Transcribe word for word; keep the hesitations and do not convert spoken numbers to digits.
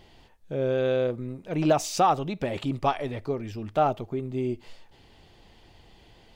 eh, rilassato di Peckinpah, ed ecco il risultato. Quindi